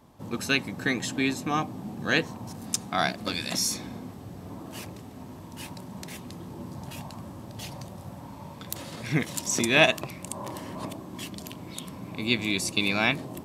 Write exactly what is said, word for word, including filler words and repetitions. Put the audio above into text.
Looks like a crank squeeze mop, right? Alright, look at this. See that? It gives you a skinny line.